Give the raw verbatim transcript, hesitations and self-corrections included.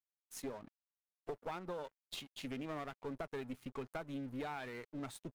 o quando ci, ci venivano raccontate le difficoltà di inviare una, stu-